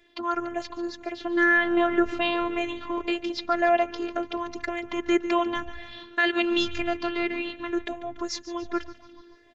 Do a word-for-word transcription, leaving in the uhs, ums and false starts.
Hago las cosas personal, me habló feo, me dijo X palabra que automáticamente detona algo en mí que no tolero y me lo tomo pues muy por...